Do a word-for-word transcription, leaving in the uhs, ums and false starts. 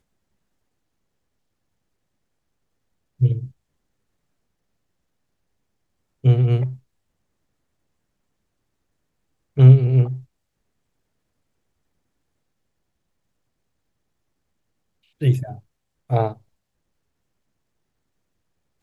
嗯嗯嗯嗯嗯嗯，试一下啊。